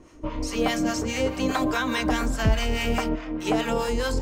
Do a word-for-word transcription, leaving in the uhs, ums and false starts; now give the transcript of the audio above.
Si es así de ti nunca me cansaré y al oído